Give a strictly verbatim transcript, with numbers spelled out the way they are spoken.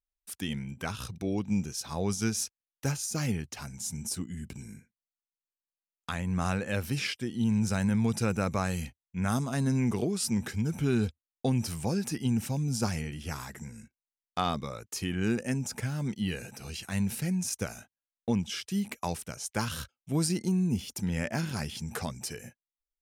auf dem Dachboden des Hauses das Seiltanzen zu üben. Einmal erwischte ihn seine Mutter dabei, nahm einen großen Knüppel und wollte ihn vom Seil jagen. Aber Till entkam ihr durch ein Fenster und stieg auf das Dach, wo sie ihn nicht mehr erreichen konnte.